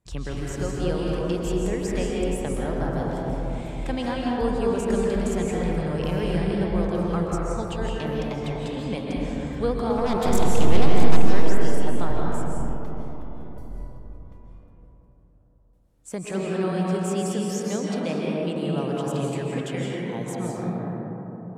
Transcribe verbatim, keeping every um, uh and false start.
Kimberly Schofield. It's Thursday, December eleventh. Coming up, you will hear what's coming to the Central Illinois area in the world of arts, culture, and entertainment. We'll call in just a few minutes, but first, these headlines. Central Illinois could see some snow today. Meteorologist Andrew Pritchard has more.